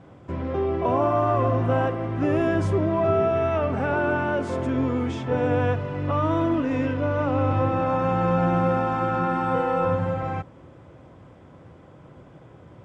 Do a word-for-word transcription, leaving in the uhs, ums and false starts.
All that this world has to share, only love.